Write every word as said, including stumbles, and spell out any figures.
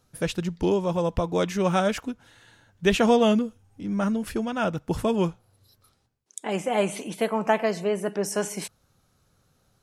festa de boa, vai rolar pagode, churrasco, deixa rolando, mas não filma nada, por favor. É, é, e sem contar que às vezes a pessoa se